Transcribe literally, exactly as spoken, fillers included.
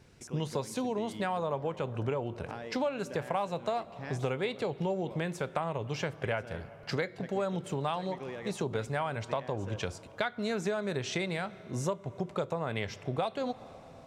но със сигурност няма да работят добре утре. Чували ли сте фразата "Здравейте отново от мен, Цветан Радушев, приятели"? Човек купува емоционално и се обяснява нещата логически. Как ние вземаме решения за покупката на нещо? Когато е